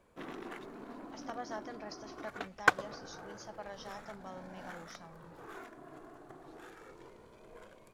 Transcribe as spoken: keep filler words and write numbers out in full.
Està basat en restes fragmentàries i sovint s'ha barrejat amb el megalossauri.